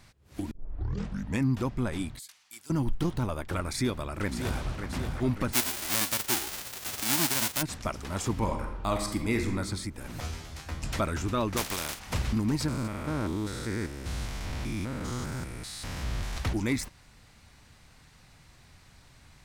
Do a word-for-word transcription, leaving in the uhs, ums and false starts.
Un moviment doble X i dóna-ho tot a la declaració de la renda. Un petit moviment per tu i un gran pas per donar suport als qui més ho necessiten. Per ajudar el doble, només a... Uneix